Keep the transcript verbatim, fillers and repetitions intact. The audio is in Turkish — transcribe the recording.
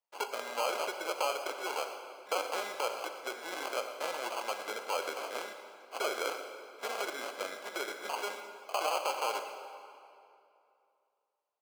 Tarih sesine tarif ediyorlar. Ya en basit yazıyla en uç maddenin ifadesini söyler. Bunları bizden üzeri düşün, Allah'a tasarruf.